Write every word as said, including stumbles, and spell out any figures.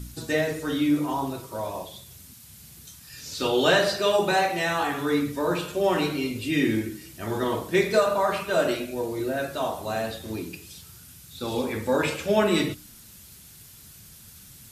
dead for you on the cross. So let's go back now and read verse twenty in Jude, and we're going to pick up our study where we left off last week. So in verse twenty